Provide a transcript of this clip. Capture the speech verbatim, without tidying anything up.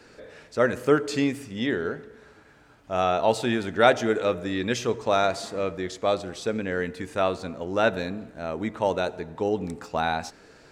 Starting at thirteenth year. Uh, also, he was a graduate of the initial class of the Expositor Seminary in two thousand eleven. Uh, we call that the Golden Class.